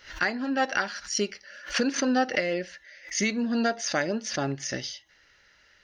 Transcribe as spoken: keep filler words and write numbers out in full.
einhundertachtzig fünfhundertelf siebenhundertzweiundzwanzig.